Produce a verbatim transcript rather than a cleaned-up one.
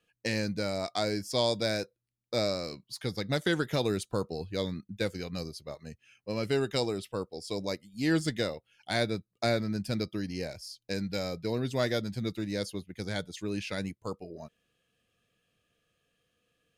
And uh, I saw that uh, because like my favorite color is purple. Y'all definitely don't know this about me, but my favorite color is purple. So like years ago, I had a I had a Nintendo three D S, and uh, the only reason why I got a Nintendo three D S was because I had this really shiny purple one.